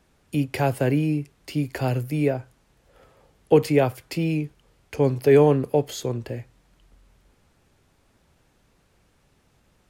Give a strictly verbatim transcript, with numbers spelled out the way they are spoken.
I kathari ti kardia, oti afti ton theon opsonte.